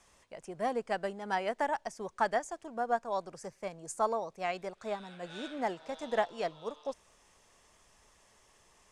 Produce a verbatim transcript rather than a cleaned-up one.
يأتي ذلك بينما يترأس قداسة البابا تواضروس الثاني صلوات عيد القيامة المجيد من الكاتدرائية المرقس